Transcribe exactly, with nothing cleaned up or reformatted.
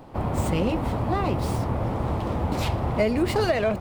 Save lives. El uso de los